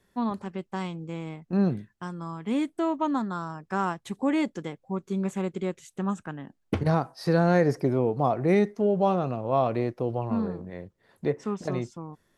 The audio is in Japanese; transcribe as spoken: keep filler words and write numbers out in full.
もの食べたいんで、うん、あの冷凍バナナがチョコレートでコーティングされてるやつ知ってますかね？いや、知らないですけど、まあ、冷凍バナナは冷凍バナナだようん。ね。で、そうそう何そう。